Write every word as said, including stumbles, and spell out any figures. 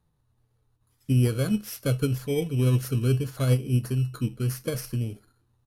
The events that unfold will solidify Agent Cooper's destiny.